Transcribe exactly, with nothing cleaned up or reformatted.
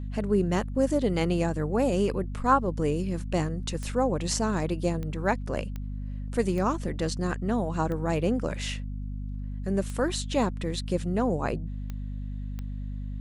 Had we met with it in any other way, it would probably have been to throw it aside again directly, for the author does not know how to write English, and the first chapters give no idea